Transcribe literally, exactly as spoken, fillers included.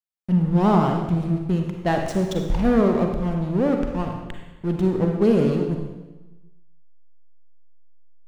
And why do you think that such a peril upon your part would do away with